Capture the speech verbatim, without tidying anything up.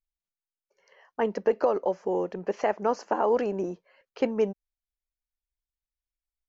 Mae'n debygol o fod yn bythefnos fawr i ni cyn mynd